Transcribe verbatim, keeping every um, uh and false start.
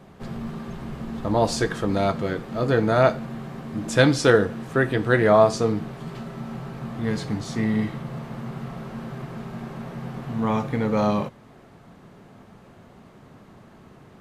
I'm all sick from that, but other than that, the temps are freaking pretty awesome. You guys can see I'm rocking about